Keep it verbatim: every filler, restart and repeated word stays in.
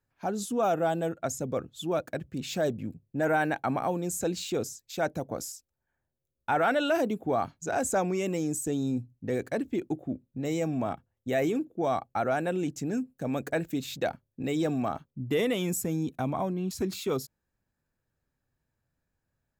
har zuwa ranar Asabar zuwa ƙarfe sha biyu na rana a ma'aunin Celsius sha takwas. A ranar Lahadi kuwa za a samu yanayin sanyi daga ƙarfe uku na yamma, yayin kuwa a ranar Litinin kamar ƙarfe shida na yamma da yanayin sanyi a ma'aunin Celsius